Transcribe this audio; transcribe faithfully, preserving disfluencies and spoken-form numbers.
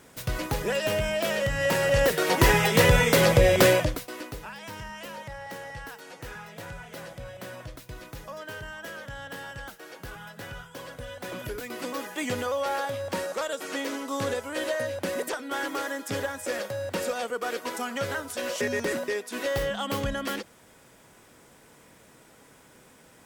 You know why? God has been good every day. He turned my man into dancing. So everybody put on your dancing shoes. Day to day, I'm a winner man.